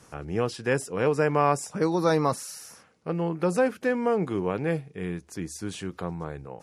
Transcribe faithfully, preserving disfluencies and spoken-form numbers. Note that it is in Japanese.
三好です。おはようございます。おはようございます。あの太宰府天満宮はね、えー、つい数週間前の